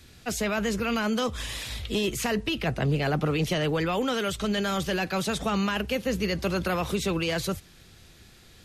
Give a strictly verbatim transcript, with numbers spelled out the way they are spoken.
Se va desgranando y salpica también a la provincia de Huelva. Uno de los condenados de la causa es Juan Márquez, es director de Trabajo y Seguridad Social.